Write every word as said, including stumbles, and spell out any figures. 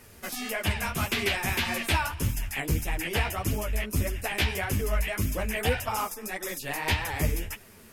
She a me nobody else. Anytime me a go pour them, same time me a do them. When me rip off the negligee.